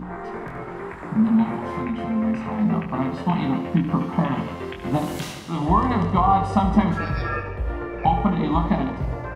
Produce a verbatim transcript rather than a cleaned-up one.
And the next century is high enough. But I just want you to be prepared that the Word of God sometimes, open it, you look at it.